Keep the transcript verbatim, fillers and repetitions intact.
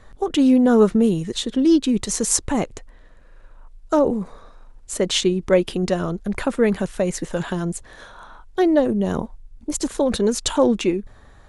What do you know of me that should lead you to suspect—" "Oh," said she, breaking down and covering her face with her hands, "I know now. Mister Thornton has told you.